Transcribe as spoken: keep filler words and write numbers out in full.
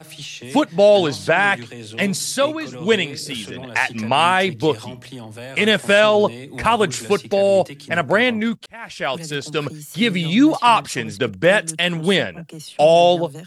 Football is back, and so is winning season at MyBookie. N F L, college football, and a brand new cash-out system give you options to bet and win all